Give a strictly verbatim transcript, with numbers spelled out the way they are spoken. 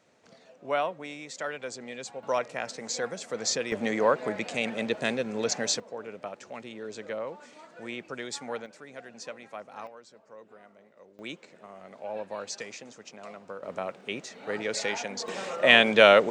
Well, we started as a municipal broadcasting service for the City of New York. We became independent and listener-supported about twenty years ago. We produce more than three hundred seventy-five hours of programming a week on all of our stations, which now number about eight radio stations. And uh,